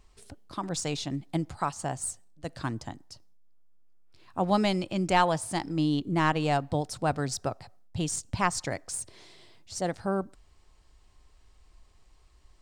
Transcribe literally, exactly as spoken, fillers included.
conversation and process the content. A woman in Dallas sent me Nadia Bolz-Weber's book, Pastrix. She said of her